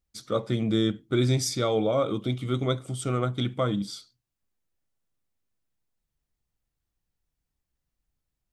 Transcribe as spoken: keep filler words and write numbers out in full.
para atender presencial lá, eu tenho que ver como é que funciona naquele país.